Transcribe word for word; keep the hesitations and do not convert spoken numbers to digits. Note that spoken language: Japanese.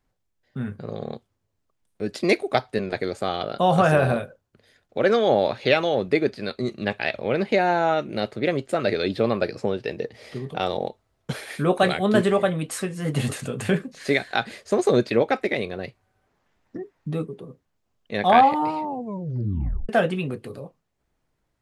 うん。あの、うち猫飼ってんだけどさ、あ、はいその、はいはい。俺の部屋の出口の、んなんか、俺の部屋、な、扉みっつあんだけど、異常なんだけど、その時点で。どういうこと？あの、廊下に、まあ、き、同じ廊下にみっつついてるってこと？どういう違う、あ、そもそもうち廊下って概念がない。どういうこと？なんか、へああー。出たらリビングってこと？